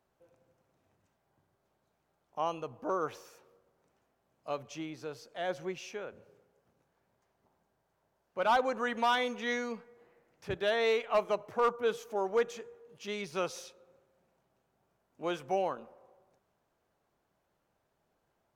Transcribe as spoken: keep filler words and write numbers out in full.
on the birth of Jesus, as we should. But I would remind you today of the purpose for which Jesus was born.